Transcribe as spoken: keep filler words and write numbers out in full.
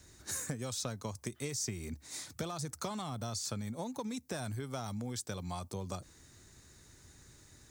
jossain kohti esiin. Pelasit Kanadassa, niin onko mitään hyvää muistelmaa tuolta